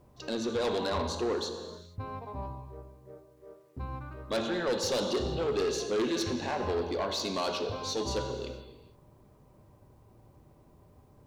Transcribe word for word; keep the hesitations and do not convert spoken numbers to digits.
and is available now in stores. My three-year-old son didn't know this, but it is compatible with the R C module, sold separately.